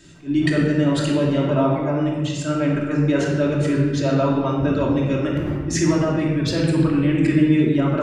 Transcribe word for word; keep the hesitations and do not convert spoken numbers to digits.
Click कर देना है। उसके बाद यहाँ पर आपके सामने कुछ इस तरह का इंटरफेस भी आ सकता है अगर फेसबुक से अलाउ मांगता है तो आपने करना है। इसके बाद आप एक वेबसाइट के ऊपर लैंड करेंगे। यहाँ पर